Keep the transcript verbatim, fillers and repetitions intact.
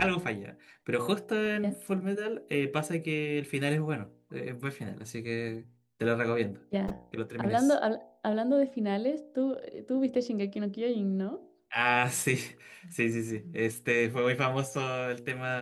Algo falla. Pero justo en Ya, Full Metal eh, pasa que el final es bueno. eh, Es buen final, así que te lo recomiendo. ya. Que lo Hablando, termines. habla- hablando de finales, tú, tú viste Shingeki no Kyojin, ¿no? Ah, sí, sí, sí, sí. Este fue muy famoso el tema